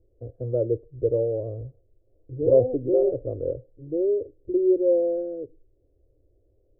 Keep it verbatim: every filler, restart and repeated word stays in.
en väldigt bra, ja, bra figurare framöver. Det blir... Eh...